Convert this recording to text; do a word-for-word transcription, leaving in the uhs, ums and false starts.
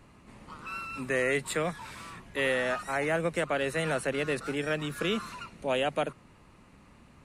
De hecho, eh, hay algo que aparece en la serie de Spirit Ready Free, pues hay aparte